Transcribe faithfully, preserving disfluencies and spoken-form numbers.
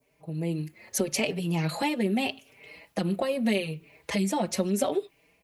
của mình, rồi chạy về nhà khoe với mẹ. Tấm quay về, thấy giỏ trống rỗng.